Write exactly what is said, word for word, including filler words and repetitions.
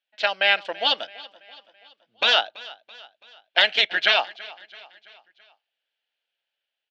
tell man from woman, but, and keep your job.